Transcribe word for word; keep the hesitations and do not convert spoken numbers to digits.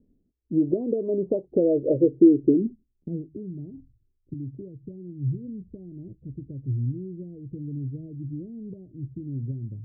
Uganda Manufacturers Association au UMA kilikuwa chama muhimu sana katika kuhimiza utengenezaji viwanda nchini Uganda.